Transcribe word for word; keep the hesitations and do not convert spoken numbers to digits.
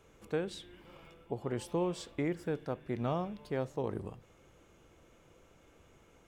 Αυτές, ο Χριστός ήρθε ταπεινά και αθόρυβα.